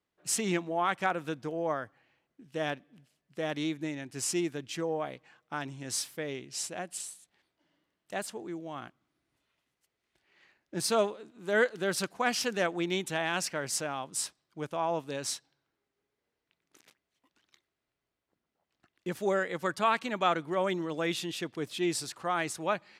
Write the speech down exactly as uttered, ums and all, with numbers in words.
see him walk out of the door that that evening and to see the joy on his face. That's, that's what we want. And so there, there's a question that we need to ask ourselves with all of this. If we're, if we're talking about a growing relationship with Jesus Christ, what,